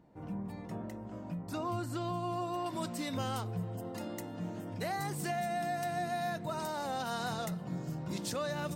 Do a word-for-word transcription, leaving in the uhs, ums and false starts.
tuzu mutima nezerwa ico